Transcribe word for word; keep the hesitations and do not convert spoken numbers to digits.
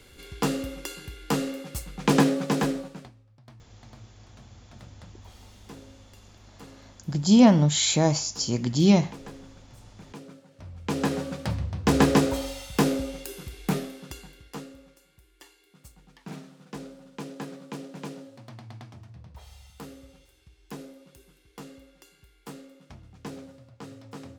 Где оно, счастье, где?